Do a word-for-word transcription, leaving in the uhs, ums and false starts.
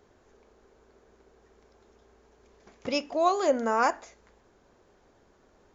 приколы над